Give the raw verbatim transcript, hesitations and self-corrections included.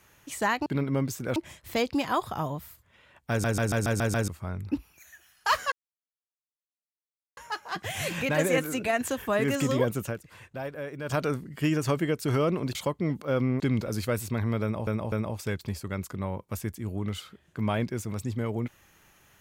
Ich sagen, bin dann immer ein bisschen erst- fällt mir auch auf. Also, also, also, also, also, also fallen. Geht Nein, das jetzt äh, die ganze Folge so? Das geht so? Die ganze Zeit so. Nein, äh, in der Tat kriege ich das häufiger zu hören und ich schrocken, ähm, stimmt, also ich weiß es manchmal dann auch, dann, auch, dann auch selbst nicht so ganz genau, was jetzt ironisch gemeint ist und was nicht mehr ironisch.